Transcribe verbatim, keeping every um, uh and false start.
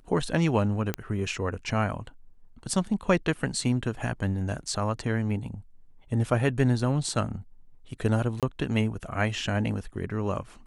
Of course, anyone would have reassured a child, but something quite different seemed to have happened in that solitary meeting, and if I had been his own son, he could not have looked at me with eyes shining with greater love.